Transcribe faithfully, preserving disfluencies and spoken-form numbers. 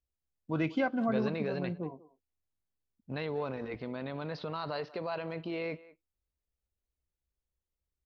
वो देखी है आपने हॉलीवुड गजनी की गजनी। मोमेंटो? नहीं वो नहीं देखी मैंने मैंने सुना था इसके बारे में कि ये